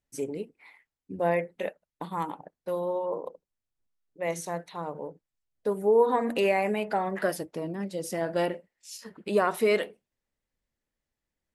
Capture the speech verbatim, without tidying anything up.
Easily. But हाँ, तो वैसा था वो। तो वो हम एआई में काउंट कर सकते हैं ना, जैसे अगर, या फिर